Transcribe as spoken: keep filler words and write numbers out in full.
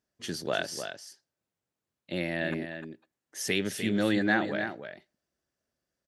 is less, less. And, and save a few save million, a few million that way. That way.